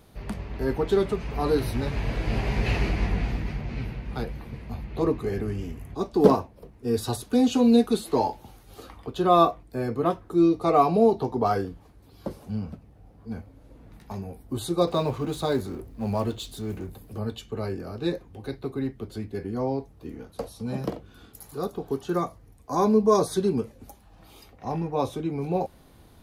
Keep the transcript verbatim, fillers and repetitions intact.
えー、こちらちょっとあれですね、はい、トルク エルイー、 あとは、えー、サスペンションネクスト、こちら、えー、ブラックカラーも特売、うんね、あの薄型のフルサイズのマルチツール、マルチプライヤーでポケットクリップついてるよっていうやつですね。であとこちらアームバースリム、アームバースリムも